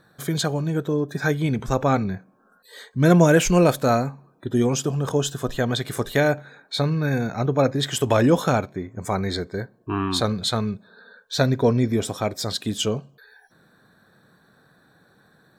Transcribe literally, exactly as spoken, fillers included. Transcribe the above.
αφήνεις αγωνία για το τι θα γίνει, που θα πάνε. Εμένα μου αρέσουν όλα αυτά και το γεγονός ότι έχουν χώσει τη φωτιά μέσα και η φωτιά, σαν, ε, αν το παρατηρήσεις και στον παλιό χάρτη, εμφανίζεται mm. σαν, σαν, σαν εικονίδιο στο χάρτη, σαν σκίτσο.